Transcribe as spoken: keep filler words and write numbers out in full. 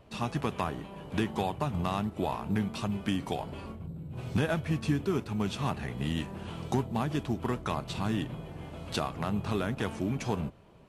ประชาธิปไตยได้ก่อตั้งนานกว่า หนึ่งพัน ปีก่อนในแอมฟิเธียเตอร์ธรรมชาติแห่งนี้กฎหมายจะถูกประกาศใช้จากนั้นแถลงแก่ฝูงชน